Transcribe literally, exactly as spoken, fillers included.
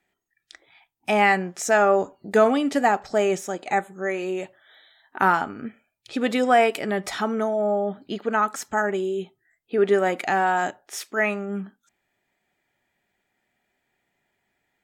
And so going to that place like every, um, he would do like an autumnal equinox party. He would do like a spring